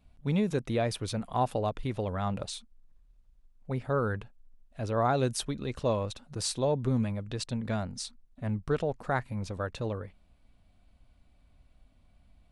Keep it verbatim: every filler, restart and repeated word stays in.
We knew that the ice was in awful upheaval around us. We heard, as our eyelids sweetly closed, the slow booming of distant guns and brittle crackings of artillery.